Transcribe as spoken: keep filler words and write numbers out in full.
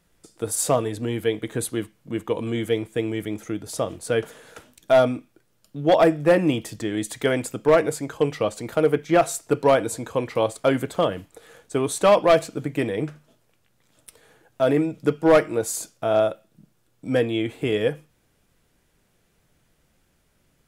the sun is moving because we've we've got a moving thing moving through the sun. So um, what I then need to do is to go into the brightness and contrast and kind of adjust the brightness and contrast over time. So we'll start right at the beginning, and in the brightness uh, menu here,